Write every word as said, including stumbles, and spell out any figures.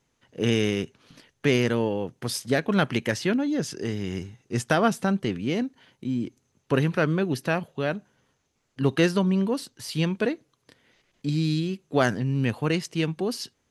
Eh, pero pues ya con la aplicación, oyes, eh, está bastante bien. Y, por ejemplo, a mí me gustaba jugar lo que es domingos siempre y cuan- en mejores tiempos.